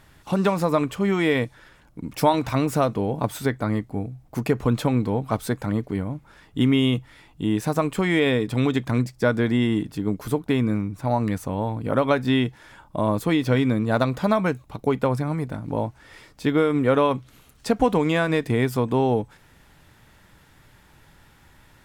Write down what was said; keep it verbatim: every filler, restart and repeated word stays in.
헌정사상 초유의 중앙 당사도 압수수색 당했고 국회 본청도 압수수색 당했고요. 이미 이 사상 초유의 정무직 당직자들이 지금 구속돼 있는 상황에서 여러 가지 어, 소위 저희는 야당 탄압을 받고 있다고 생각합니다. 뭐 지금 여러 체포 동의안에 대해서도